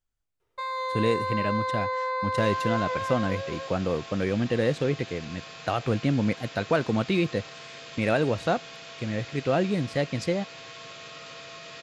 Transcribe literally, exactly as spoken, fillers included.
Suele generar mucha, mucha adicción a la persona, ¿viste? Y cuando, cuando yo me enteré de eso, ¿viste? Que me estaba todo el tiempo, mi- tal cual, como a ti, ¿viste? Miraba el WhatsApp, que me había escrito alguien, sea quien sea,